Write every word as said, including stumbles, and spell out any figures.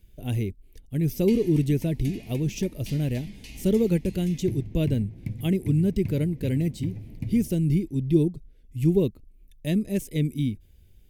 आहे आणि सौर ऊर्जेसाठी आवश्यक असणाऱ्या सर्व घटकांचे उत्पादन आणि उन्नतीकरण करण्याची ही संधी उद्योग, युवक, एमएसएमई